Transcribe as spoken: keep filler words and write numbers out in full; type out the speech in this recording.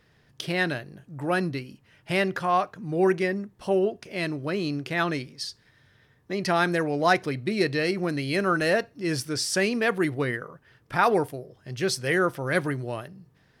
Cannon, Grundy, Hancock, Morgan, Polk, and Wayne counties. Meantime, there will likely be a day when the internet is the same everywhere, powerful and just there for everyone.